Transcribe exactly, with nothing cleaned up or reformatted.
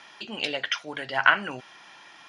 Gegenelektrode der Anode